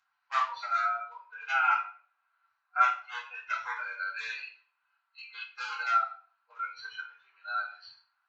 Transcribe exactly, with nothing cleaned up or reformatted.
vamos a condenar a quien está fuera de la ley y que integra organizaciones criminales.